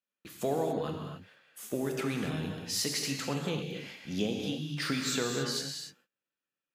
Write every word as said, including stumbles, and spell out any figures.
four oh one, four three nine, six oh two eight, Yankee Tree Service,